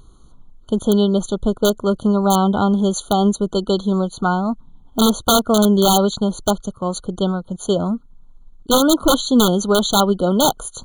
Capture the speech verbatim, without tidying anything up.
continued Mister Pickwick, looking around on his friends with a good-humored smile, and the sparkle in the eye which no spectacles could dim or conceal. "The only question is, where shall we go next?